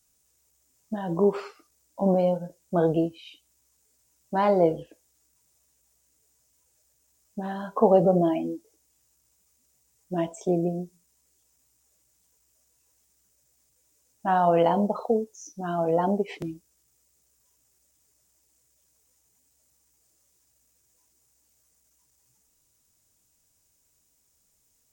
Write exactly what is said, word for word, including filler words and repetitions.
מה הגוף אומר, מרגיש, מה הלב, מה קורה במיינד, מה הצלילים, מה העולם בחוץ, מה העולם בפנים.